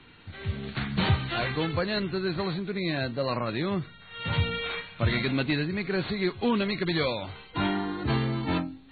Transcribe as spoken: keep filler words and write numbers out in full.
Acompanyant-te des de la sintonia de la ràdio, perquè aquest matí de dimecres sigui una mica millor.